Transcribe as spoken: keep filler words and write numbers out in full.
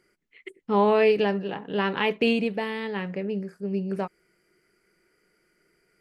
Thôi làm làm i tê đi ba, làm cái mình mình giỏi.